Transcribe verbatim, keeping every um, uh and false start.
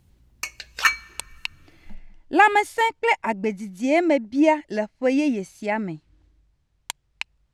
Lãmesẽ kple agbedzidzi emebia le ƒe yeye sia me.